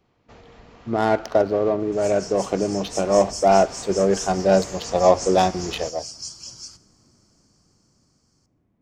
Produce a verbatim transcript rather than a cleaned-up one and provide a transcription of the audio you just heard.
مرد غذا را میبرد داخل مستراح، بعد صدای خنده از مستراح بلند میشود.